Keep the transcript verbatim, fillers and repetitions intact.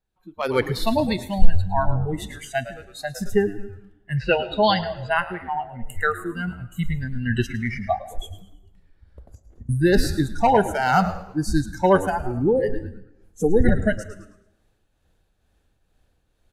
by the way, because some of these filaments are moisture sensitive, and so until I know exactly how I'm going to care for them, I'm keeping them in their distribution boxes. This is ColorFab. This is ColorFab wood. So we're going to print